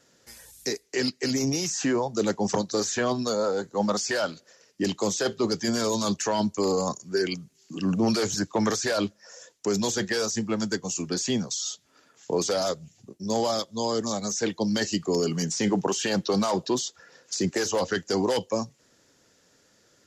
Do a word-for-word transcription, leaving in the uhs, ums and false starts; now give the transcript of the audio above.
El, el inicio de la confrontación uh, comercial y el concepto que tiene Donald Trump uh, del, de un déficit comercial, pues no se queda simplemente con sus vecinos. O sea, no va, no va a haber un arancel con México del veinticinco por ciento en autos sin que eso afecte a Europa.